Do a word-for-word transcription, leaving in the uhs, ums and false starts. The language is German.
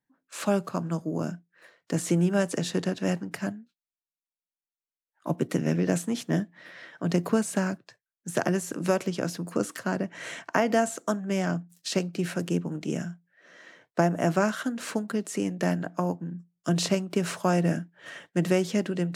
vollkommene Ruhe, dass sie niemals erschüttert werden kann? Oh bitte, wer will das nicht, ne? Und der Kurs sagt, das ist alles wörtlich aus dem Kurs gerade, all das und mehr schenkt die Vergebung dir. Beim Erwachen funkelt sie in deinen Augen und schenkt dir Freude, mit welcher du dem